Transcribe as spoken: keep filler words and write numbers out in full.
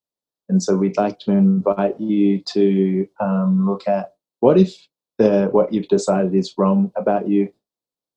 And so we'd like to invite you to um, look at what if the, what you've decided is wrong about you